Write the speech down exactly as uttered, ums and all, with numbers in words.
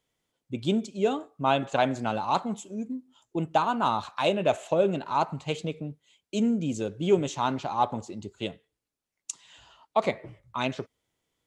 Beginnt ihr mal mit dreidimensionaler Atmung zu üben und danach eine der folgenden Atemtechniken in diese biomechanische Atmung zu integrieren. Okay, ein Schluck